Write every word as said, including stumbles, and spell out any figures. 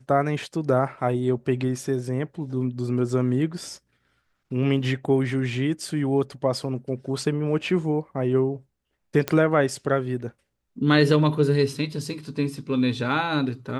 tá, né, estudar. Aí eu peguei esse exemplo do- dos meus amigos. Um me indicou o jiu-jitsu e o outro passou no concurso e me motivou. Aí eu tento levar isso pra vida. Mas é uma coisa recente, assim, que tu tem se planejado e tal.